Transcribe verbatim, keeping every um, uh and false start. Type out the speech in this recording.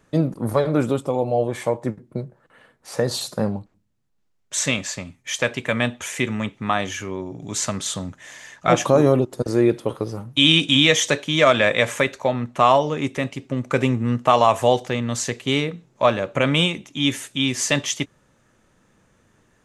Vem vem dos dois telemóveis só tipo sem sistema. Sim, sim. Esteticamente prefiro muito mais o, o Samsung. Acho Ok, que o- olha, tens aí a tua razão. e, e este aqui, olha, é feito com metal e tem tipo um bocadinho de metal à volta e não sei quê. Olha, para mim, e, e sentes tipo